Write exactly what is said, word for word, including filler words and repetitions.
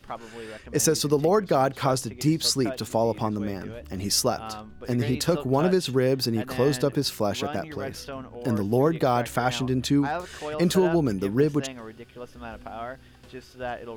probably recommend. It says, so the Lord God caused a deep sleep to fall upon the man, and he slept. Um, and then he took one of his ribs, and he closed up his flesh at that place. And the Lord God fashioned into into a woman the rib which... a ridiculous amount of power, just so that it'll